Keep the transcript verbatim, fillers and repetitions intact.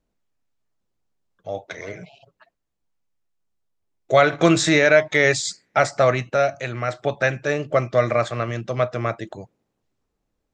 Ok. ¿Cuál considera que es hasta ahorita el más potente en cuanto al razonamiento matemático?